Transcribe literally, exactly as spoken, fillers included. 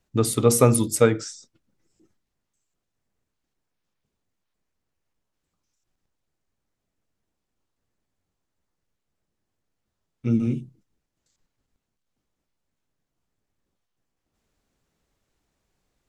dass du das dann so zeigst. Mhm.